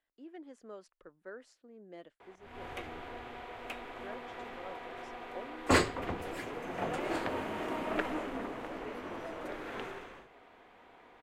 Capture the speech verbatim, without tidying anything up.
Even his most perversely metaphysical grudge to lovers only